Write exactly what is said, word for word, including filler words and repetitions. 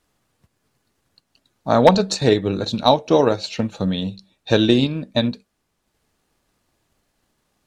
I want a table at an outdoor restaurant for me, Helene and